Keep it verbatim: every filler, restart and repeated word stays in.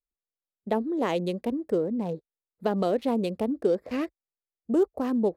Đóng lại những cánh cửa này và mở ra những cánh cửa khác. Bước qua một